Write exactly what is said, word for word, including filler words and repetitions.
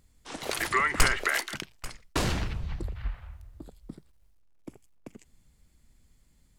Deploying flashbang.